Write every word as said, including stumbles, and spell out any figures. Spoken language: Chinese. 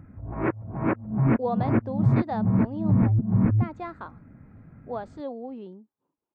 我们读诗的朋友们，大家好，我是吴云。